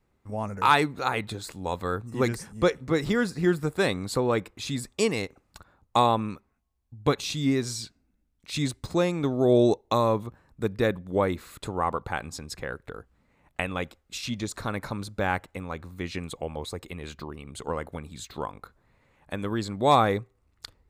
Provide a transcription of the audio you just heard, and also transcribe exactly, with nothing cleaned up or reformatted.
wanted her. I I just love her. You like, just, but but here's here's the thing. So like, she's in it, um, but she is she's playing the role of the dead wife to Robert Pattinson's character. And, like, she just kind of comes back in, like, visions almost, like, in his dreams or, like, when he's drunk. And the reason why